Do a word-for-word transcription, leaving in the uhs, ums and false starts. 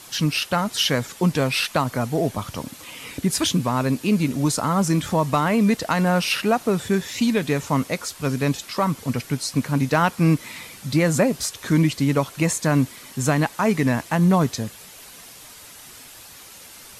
Staatschef unter starker Beobachtung. Die Zwischenwahlen in den U S A sind vorbei mit einer Schlappe für viele der von Ex-Präsident Trump unterstützten Kandidaten. Der selbst kündigte jedoch gestern seine eigene erneute